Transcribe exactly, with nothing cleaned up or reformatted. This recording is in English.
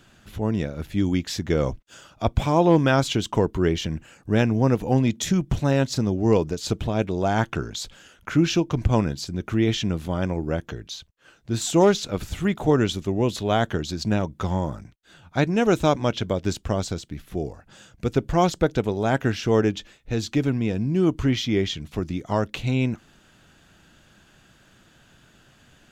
California a few weeks ago. Apollo Masters Corporation ran one of only two plants in the world that supplied lacquers, crucial components in the creation of vinyl records. The source of three-quarters of the world's lacquers is now gone. I'd never thought much about this process before, but the prospect of a lacquer shortage has given me a new appreciation for the arcane